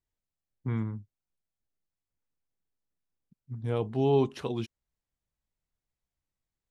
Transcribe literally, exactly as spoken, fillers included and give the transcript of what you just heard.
Hmm. Ya bu çalış